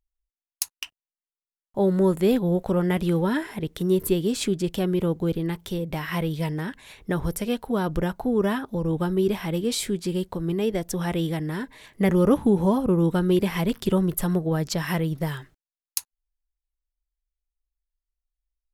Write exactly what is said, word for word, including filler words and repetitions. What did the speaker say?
Ũmũthĩ gũgũkorwo na riũa rĩkinyĩtie gĩcunjĩ kĩa mĩrongo ĩrĩ na kenda harĩ igana na ũhotekeku wa mbura kuura ũrũgamĩire harĩ gĩcunjĩ gĩa ikũmi na ithatũ harĩ igana, naruo rũhuho rũrũgamĩire harĩ kilomita mũgwanja harĩ ithaa.